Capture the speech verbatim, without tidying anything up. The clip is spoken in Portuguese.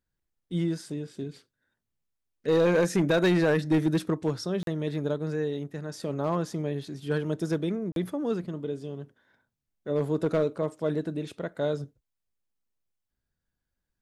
Isso, isso, isso. É, assim, dadas as devidas proporções, né? Imagine Dragons é internacional, assim, mas Jorge Mateus é bem, bem famoso aqui no Brasil, né? Ela voltou com a, com a palheta deles pra casa.